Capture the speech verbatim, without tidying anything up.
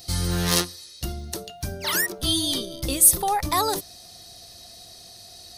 E is for elephant.